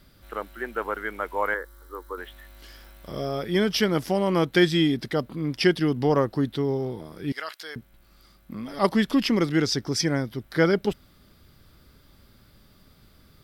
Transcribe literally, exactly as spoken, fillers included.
трамплин да вървим нагоре за бъдеще. А, иначе на фона на тези така четири отбора, които играхте, ако изключим, разбира се, класирането, къде по